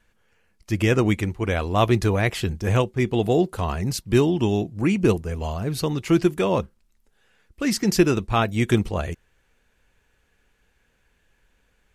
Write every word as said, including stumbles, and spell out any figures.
Together we can put our love into action to help people of all kinds build or rebuild their lives on the truth of God. Please consider the part you can play.